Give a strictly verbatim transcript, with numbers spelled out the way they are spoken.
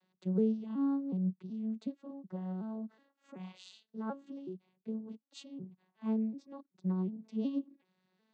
to a young and beautiful girl, fresh, lovely, bewitching, and not nineteen.